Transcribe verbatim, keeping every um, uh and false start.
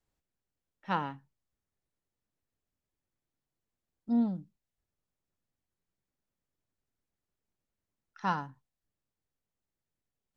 ค่ะอืมค่ะ